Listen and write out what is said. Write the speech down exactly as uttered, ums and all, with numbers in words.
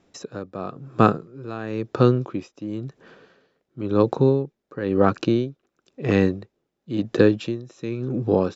about Mak Lai Peng Christine, Milenko Prvacki and Inderjit Singh was